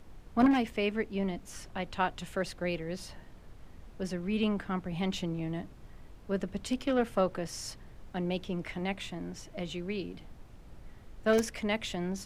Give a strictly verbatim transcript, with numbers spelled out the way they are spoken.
One of my favorite units I taught to first graders was a reading comprehension unit with a particular focus on making connections as you read. Those connections